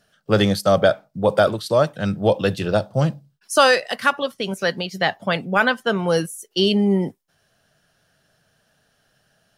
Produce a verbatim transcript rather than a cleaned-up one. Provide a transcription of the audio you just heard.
letting us know about what that looks like and what led you to that point? So a couple of things led me to that point. One of them was in